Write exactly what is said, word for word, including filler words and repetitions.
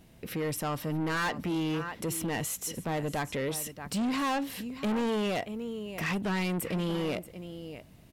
for yourself and not be dismissed by the doctors. Do you have any any guidelines, any